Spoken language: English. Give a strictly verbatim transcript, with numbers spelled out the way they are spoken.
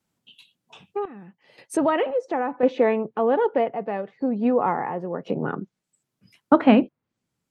Yeah. So why don't you start off by sharing a little bit about who you are as a working mom? Okay.